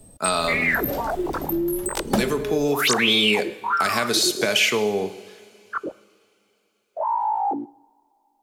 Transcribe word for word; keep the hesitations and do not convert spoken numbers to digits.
Um, Liverpool, for me, I have a special